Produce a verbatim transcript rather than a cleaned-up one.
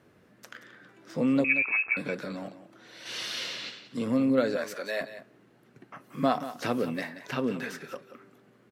そんな書いたのにほんぐらいじゃないですかね。まあ多分ね多分ですけど